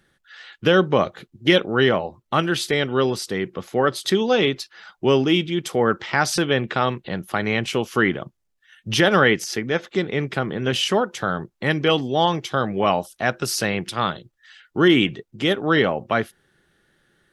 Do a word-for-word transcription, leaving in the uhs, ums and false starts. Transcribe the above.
Their book, Get Real, Understand Real Estate Before It's Too Late, will lead you toward passive income and financial freedom. Generate significant income in the short term and build long-term wealth at the same time. Read Get Real by